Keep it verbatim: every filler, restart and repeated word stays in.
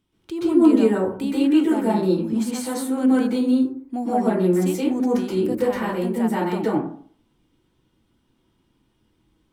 ती मन्दिराव देवी दुर्गानि महिषासुर मर्दिनि महरनि मोनसे मुर्ति गोथारै दोनजानाय दं।